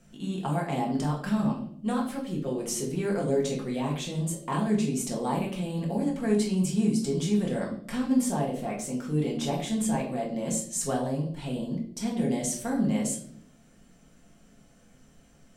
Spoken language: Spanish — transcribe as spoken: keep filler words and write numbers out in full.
E R M dot com. Not for people with severe allergic reactions, allergies to lidocaine, or the proteins used in Juvederm. Common side effects include injection site redness, swelling, pain, tenderness, firmness,